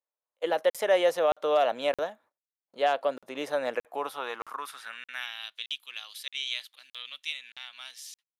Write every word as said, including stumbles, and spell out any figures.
En la tercera ya se va toda la mierda. Ya cuando utilizan el recurso de los rusos en una película o serie, ya es cuando no tienen nada más